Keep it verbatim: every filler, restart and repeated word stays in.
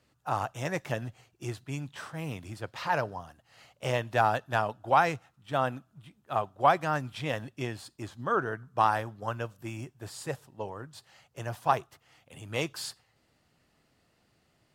uh, Anakin is being trained. He's a Padawan. And uh, now Qui-Gon, uh, Qui-Gon Jinn is, is murdered by one of the, the Sith Lords in a fight. And he makes